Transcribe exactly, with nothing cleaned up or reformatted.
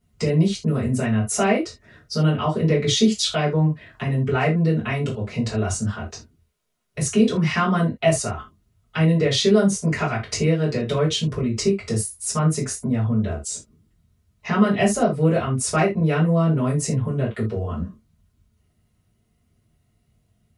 der nicht nur in seiner Zeit, sondern auch in der Geschichtsschreibung einen bleibenden Eindruck hinterlassen hat. Es geht um Hermann Esser, einen der schillerndsten Charaktere der deutschen Politik des zwanzigsten Jahrhunderts. Hermann Esser wurde am zweiten Januar neunzehnhundert geboren.